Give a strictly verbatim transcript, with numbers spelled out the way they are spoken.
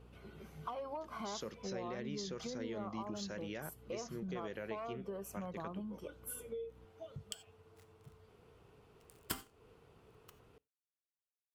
Sortzaileari zor zaion diru-saria ez nuke berarekin partekatuko.